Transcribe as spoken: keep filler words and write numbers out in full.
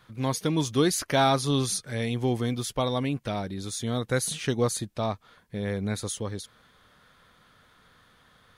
Nós temos dois casos é, envolvendo os parlamentares. O senhor até chegou a citar é, nessa sua resposta.